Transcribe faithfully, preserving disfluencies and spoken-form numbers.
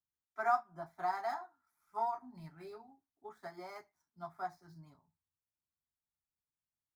Prop de frare, forn ni riu, ocellet, no faces niu.